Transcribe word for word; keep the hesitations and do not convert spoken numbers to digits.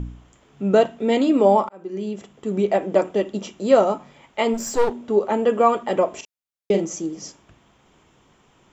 But many more are believed to be abducted each year and sold to underground adoption agencies.